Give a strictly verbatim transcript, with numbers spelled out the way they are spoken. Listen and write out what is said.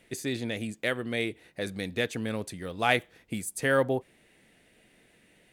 decision that he's ever made has been detrimental to your life. He's terrible.